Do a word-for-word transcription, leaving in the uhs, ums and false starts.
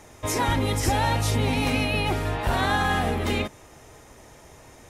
Time you touch me, I